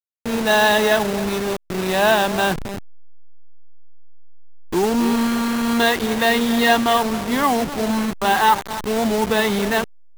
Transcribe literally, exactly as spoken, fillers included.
إلى يوم القيامة ثم إلي مرجعكم فأحكم بينكم